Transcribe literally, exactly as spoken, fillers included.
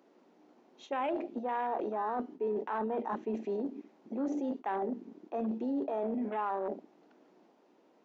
Shaikh Yahya bin Ahmed Afifi, Lucy Tan, and B N Rao.